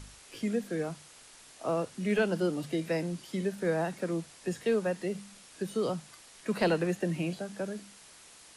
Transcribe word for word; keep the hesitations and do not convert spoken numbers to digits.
kildefører. Og lytterne ved måske ikke, hvad en kildefører er. Kan du beskrive, hvad det betyder? Du kalder det vist en handler, gør du ikke?